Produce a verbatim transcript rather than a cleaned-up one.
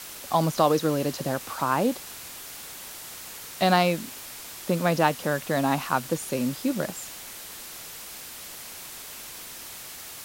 almost always related to their pride. And I think my dad character and I have the same hubris.